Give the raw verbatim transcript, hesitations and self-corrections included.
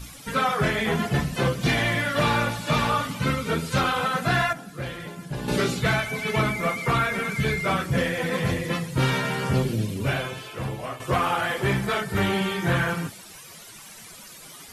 Our aim, so cheer us on through the sun and rain. Saskatchewan Rough Riders is our name. Let's show our pride in the green and